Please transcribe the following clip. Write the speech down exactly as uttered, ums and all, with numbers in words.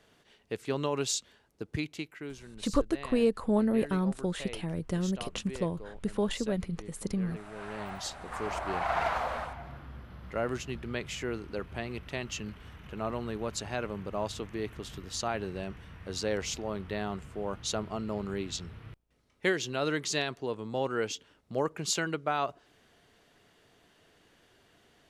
If you'll notice, the P T Cruiser in the She put the queer cornery armful she carried down on the kitchen floor before she went into the sitting room. The first vehicle. Drivers need to make sure that they're paying attention to not only what's ahead of them, but also vehicles to the side of them as they are slowing down for some unknown reason. Here's another example of a motorist more concerned about